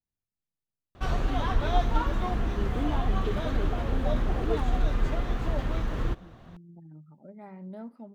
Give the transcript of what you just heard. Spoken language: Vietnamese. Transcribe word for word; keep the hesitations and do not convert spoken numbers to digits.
Đào hỏi ra nếu không